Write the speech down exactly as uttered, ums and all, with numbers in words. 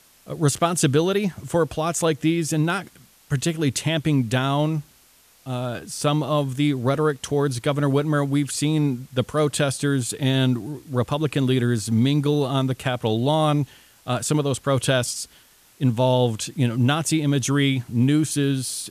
responsibility for plots like these and not particularly tamping down uh, some of the rhetoric towards Governor Whitmer? We've seen the protesters and Republican leaders mingle on the Capitol lawn. Uh, some of those protests involved, you know, Nazi imagery, nooses,